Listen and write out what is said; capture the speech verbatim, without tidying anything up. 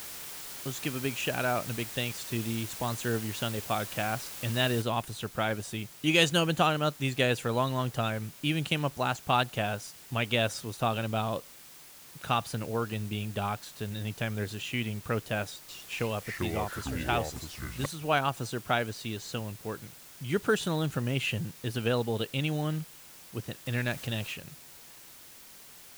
Let's give a big shout out and a big thanks to the sponsor of your Sunday podcast, and that is Officer Privacy. You guys know I've been talking about these guys for a long, long time. Even came up last podcast. My guest was talking about cops in Oregon being doxxed, and anytime there's a shooting, protests show up at show these up officers' these houses. Officers. This is why Officer Privacy is so important. Your personal information is available to anyone with an internet connection.